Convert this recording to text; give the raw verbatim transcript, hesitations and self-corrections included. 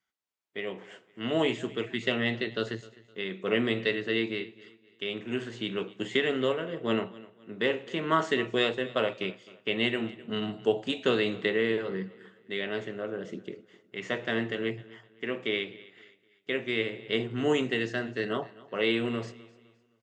pero muy superficialmente. Entonces, eh, por ahí me interesaría que que incluso si lo pusiera en dólares, bueno, ver qué más se le puede hacer para que genere un un poquito de interés o de de ganancia en dólares. Así que exactamente, Luis, creo que creo que es muy interesante, ¿no? Por ahí uno